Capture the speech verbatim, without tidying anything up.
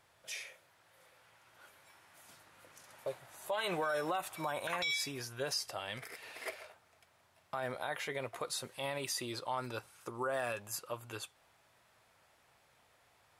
If I can find where I left my anti-seize this time, I'm actually going to put some anti-seize on the threads of this